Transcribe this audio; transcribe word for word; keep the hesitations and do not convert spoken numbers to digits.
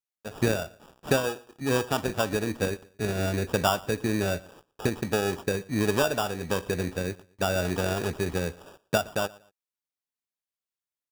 That's good. So, uh, something like Garuto, uh, it's about to, uh, to, to go, so you read about it in the book Garuto, that, uh, it's, uh, that, that,